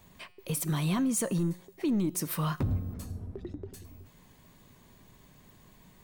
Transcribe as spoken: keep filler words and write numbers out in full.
ist Miami so in wie nie zuvor.